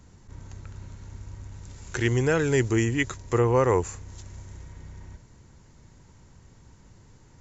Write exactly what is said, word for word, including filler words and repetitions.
криминальный боевик про воров